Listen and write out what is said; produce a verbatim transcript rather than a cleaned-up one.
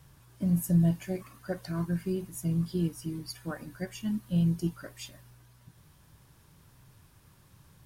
In symmetric cryptography, the same key is used for encryption and decryption.